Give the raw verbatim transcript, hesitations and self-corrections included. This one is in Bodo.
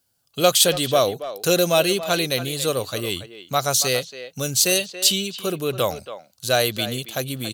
लक्षद्वीपआव धोरोमारि फालिनायनि जर'खायै माखासे मोनसे थि फोरबो दं जाय बेनि थागिबि